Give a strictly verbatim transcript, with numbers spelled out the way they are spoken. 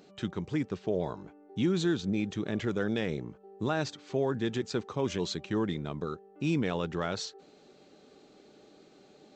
To complete the form, users need to enter their name, last four digits of Social Security number, email address,